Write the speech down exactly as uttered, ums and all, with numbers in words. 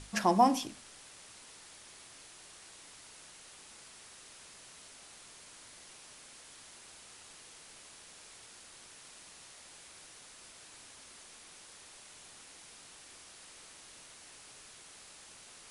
长方体。